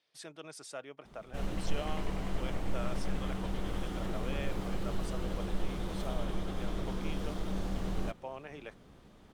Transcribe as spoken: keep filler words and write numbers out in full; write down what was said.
siento necesario prestarles atención, puede estar haciendo las comidas mientras la ves, puede estar pasando por el libro, ¿sabes? Y un poquito, la pones y la